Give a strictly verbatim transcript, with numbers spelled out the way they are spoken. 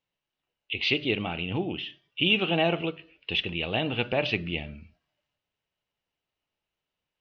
Ik sit hjir mar yn hûs, ivich en erflik tusken dy ellindige persikbeammen.